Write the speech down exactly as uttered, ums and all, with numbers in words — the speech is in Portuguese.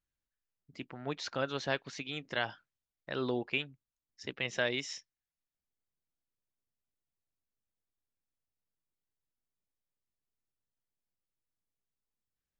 Tipo, muitos cantos você vai conseguir entrar. É louco, hein? Você pensar isso.